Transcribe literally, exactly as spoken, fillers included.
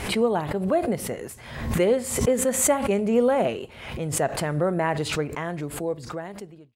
to a lack of witnesses. This is the second delay. In September, Magistrate Andrew Forbes granted the